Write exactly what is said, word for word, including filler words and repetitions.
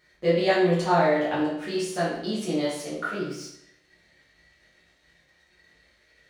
Bibian retired and the priest's uneasiness increased.